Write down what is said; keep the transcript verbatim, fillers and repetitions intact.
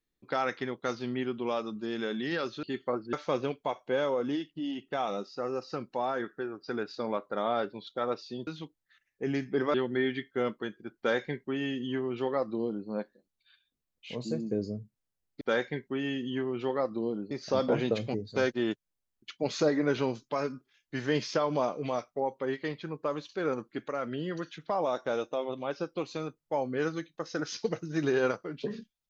um cara que nem o Casemiro do lado dele ali, às vezes que fazia fazer um papel ali que, cara, César Sampaio fez a seleção lá atrás, uns caras assim, às vezes ele, ele vai ter o meio de campo entre o técnico e, e os jogadores, né? Acho Com certeza. O técnico e, e os jogadores. Quem sabe é a gente consegue, isso. a gente consegue, né, João, vivenciar uma, uma Copa aí que a gente não estava esperando, porque para mim, eu vou te falar, cara, eu estava mais torcendo para o Palmeiras do que para a seleção brasileira.